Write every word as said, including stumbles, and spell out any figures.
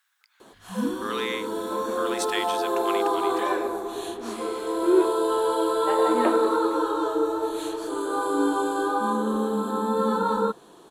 early early stages of twenty twenty-two.